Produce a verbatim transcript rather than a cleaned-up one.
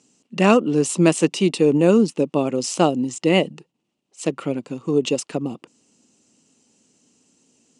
"Doubtless Messer Tito knows that Bardo's son is dead," said Kronika, who had just come up.